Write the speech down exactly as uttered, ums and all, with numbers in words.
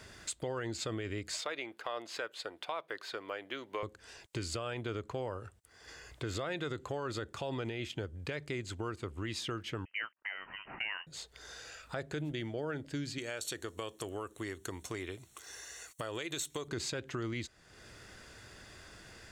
exploring some of the exciting concepts and topics in my new book, Design to the Core. Design to the Core is a culmination of decades worth of research and I couldn't be more enthusiastic about the work we have completed. My latest book is set to release